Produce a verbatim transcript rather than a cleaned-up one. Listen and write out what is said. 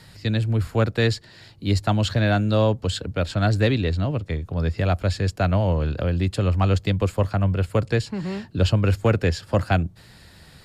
muy fuertes y estamos generando pues personas débiles, ¿no? Porque como decía la frase esta, ¿no? O el, o el dicho, los malos tiempos forjan hombres fuertes, uh-huh. Los hombres fuertes forjan